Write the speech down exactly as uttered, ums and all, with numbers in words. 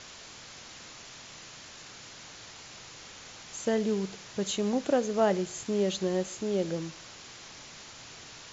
салют почему прозвались снежная снегом